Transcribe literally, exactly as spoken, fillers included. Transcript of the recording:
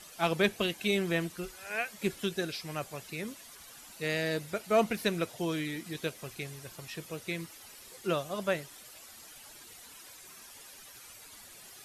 הרבה פרקים והם קיפצו את זה לשמונה פרקים. ביום פלס הם לקחו יותר פרקים, זה חמישים פרקים, לא, ארבעים.